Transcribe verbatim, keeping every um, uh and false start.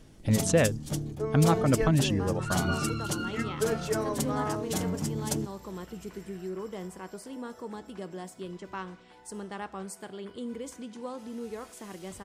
And it said, "I'm not going to punish you, little Franz." Dolar Amerika bernilai nol koma tujuh tujuh euro dan seratus lima koma tiga belas yen Jepang. Sementara pound sterling Inggris dijual di New York seharga